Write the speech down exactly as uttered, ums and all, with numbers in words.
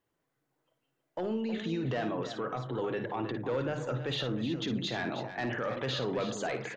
Only few demos were uploaded onto Doda's official YouTube channel and her official website.